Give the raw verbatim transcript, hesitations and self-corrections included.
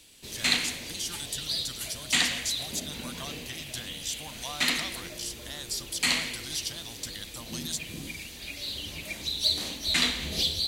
Be sure to tune into the Georgia Tech Sports Network on game days for live coverage and subscribe to this channel to get the latest.